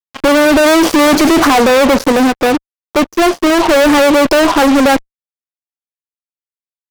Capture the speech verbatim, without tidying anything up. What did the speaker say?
এনেদৰে সিও যদি ভালদৰে দেখিলেহেঁতেন, তেতিয়া সিও সৰু শাৰীৰিকভাৱে সলসলীয়া